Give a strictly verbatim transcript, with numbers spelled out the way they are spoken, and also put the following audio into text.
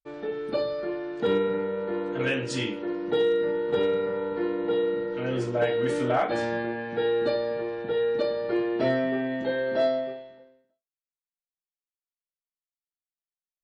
and then G, and then it's like B flat,